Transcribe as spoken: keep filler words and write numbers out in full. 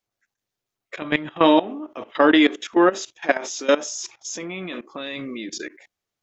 Coming home, a party of tourists pass us, singing and playing music.